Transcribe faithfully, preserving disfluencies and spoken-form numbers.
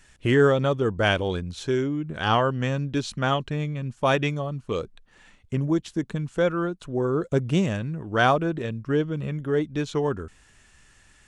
Here another battle ensued, our men dismounting and fighting on foot, in which the Confederates were again routed and driven in great disorder.